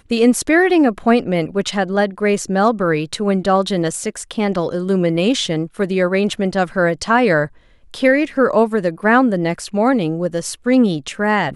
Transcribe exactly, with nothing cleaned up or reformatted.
The inspiriting appointment, which had led Grace Melbury to indulge in a six-candle illumination for the arrangement of her attire, carried her over the ground the next morning with a springy tread.